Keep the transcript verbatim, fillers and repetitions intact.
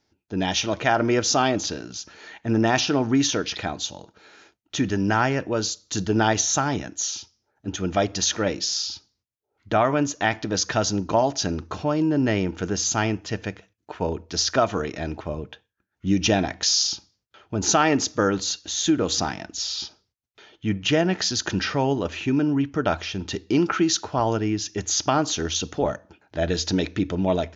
the National Academy of Sciences, and the National Research Council. To deny it was to deny science and to invite disgrace. Darwin's activist cousin Galton coined the name for this scientific, quote, discovery, end quote, eugenics, when science births pseudoscience. Eugenics is control of human reproduction to increase qualities its sponsors support, that is, to make people more like